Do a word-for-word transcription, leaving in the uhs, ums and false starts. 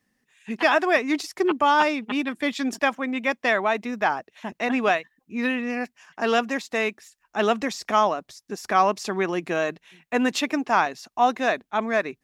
Yeah, other way, you're just going to buy meat and fish and stuff when you get there. Why do that? Anyway, you, I love their steaks. I love their scallops. The scallops are really good. And the chicken thighs, all good. I'm ready.